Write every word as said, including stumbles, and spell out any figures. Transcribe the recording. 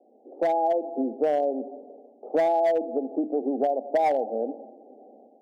crowds, he joins crowds and people who want to follow him.